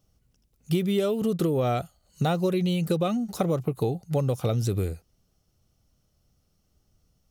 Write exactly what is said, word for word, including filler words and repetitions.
गिबियाव रुद्रआ नाग'रीनि गोबां खारबारफोरखौ बन्द खालामजोबो।